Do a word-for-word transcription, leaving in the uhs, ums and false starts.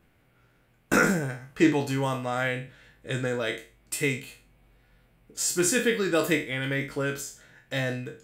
people do online, and they like take specifically they'll take anime clips and